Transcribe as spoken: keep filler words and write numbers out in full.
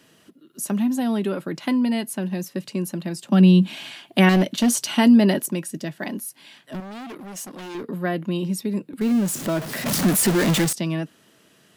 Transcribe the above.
Sometimes I only do it for ten minutes, sometimes fifteen, sometimes twenty, and just ten minutes makes a difference. Omid recently read me, he's reading reading this book, and it's super interesting, and